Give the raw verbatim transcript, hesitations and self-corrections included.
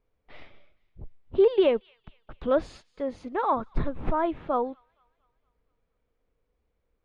Heliopause does not have five-fold